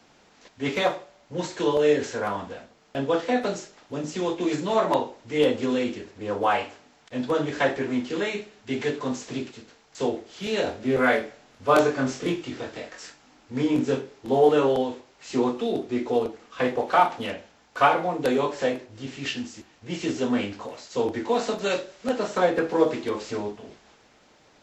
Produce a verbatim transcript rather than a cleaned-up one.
They have muscular layers around them. And what happens when C O two is normal, they are dilated, they are white. And when we hyperventilate, they get constricted. So here we write vasoconstrictive effects, meaning that low level of C O two, they call it hypocapnia, carbon dioxide deficiency. This is the main cause. So because of that, let us write the property of C O two.